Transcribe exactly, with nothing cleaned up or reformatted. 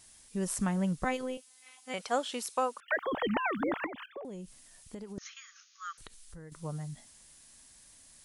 He was smiling brightly, and until she spoke that it was his loved bird woman.